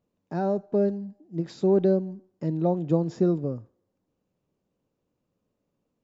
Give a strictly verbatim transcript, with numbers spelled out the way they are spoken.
Alpen Nixoderm and Long John Silver